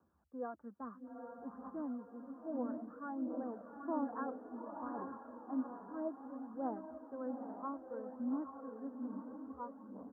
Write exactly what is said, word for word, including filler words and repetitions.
The otter back, it extends its fore and hind legs far out from the body, and spreads its web so as to offer as much resistance as possible.